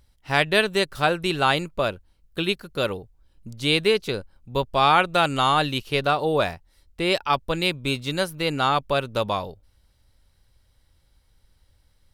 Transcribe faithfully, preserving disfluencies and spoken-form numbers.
Header दे ख'ल्ल दी line पर क्लिक करो जेह्‌दे च बपार दा नांऽ लिखे दा होऐ ते अपने बिजनेस दे नांऽ पर दबाओ।